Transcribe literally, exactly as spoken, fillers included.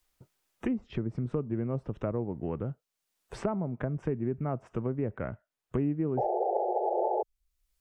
тысяча восемьсот девяносто второго года, в самом конце девятнадцатого века, появилась